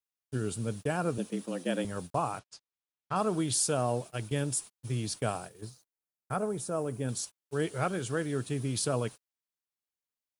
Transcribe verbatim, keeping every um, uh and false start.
and the data that people are getting are bots. How do we sell against these guys? How do we sell against, how does radio or T V sell